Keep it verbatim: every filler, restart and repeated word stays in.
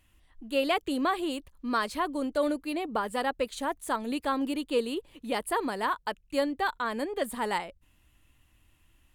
गेल्या तिमाहीत माझ्या गुंतवणुकीने बाजारापेक्षा चांगली कामगिरी केली याचा मला अत्यंत आनंद झालाय.